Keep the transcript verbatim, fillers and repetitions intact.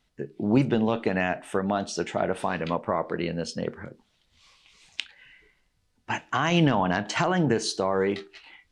we've been looking at for months to try to find him a property in this neighborhood. But I know, and I'm telling this story